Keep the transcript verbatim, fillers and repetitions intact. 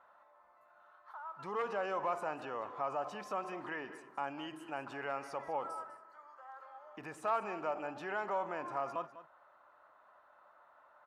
Durojaye Obasanjo has achieved something great and needs Nigerian support. It is saddening that Nigerian government has not